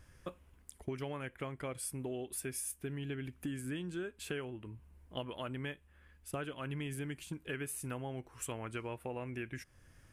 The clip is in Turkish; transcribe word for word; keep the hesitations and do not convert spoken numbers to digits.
Kocaman ekran karşısında o ses sistemiyle birlikte izleyince şey oldum. Abi anime, sadece anime izlemek için eve sinema mı kursam acaba falan diye düşün.